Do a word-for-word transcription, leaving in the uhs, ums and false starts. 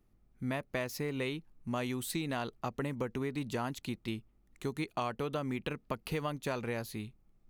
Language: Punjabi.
ਮੈਂ ਪੈਸੇ ਲਈ ਮਾਯੂਸੀ ਨਾਲ ਆਪਣੇ ਬਟੂਏ ਦੀ ਜਾਂਚ ਕੀਤੀ ਕਿਉਂਕਿ ਆਟੋ ਦਾ ਮੀਟਰ ਪੱਖੇ ਵਾਂਗ ਚੱਲ ਰਿਹਾ ਸੀ।